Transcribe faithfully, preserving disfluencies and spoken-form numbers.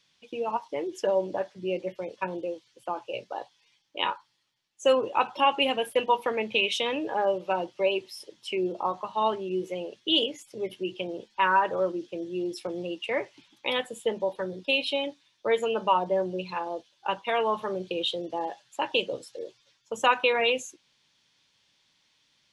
you often. So that could be a different kind of sake, but yeah. So up top, we have a simple fermentation of uh, grapes to alcohol using yeast, which we can add or we can use from nature. And that's a simple fermentation. Whereas on the bottom, we have a parallel fermentation that sake goes through. So sake rice,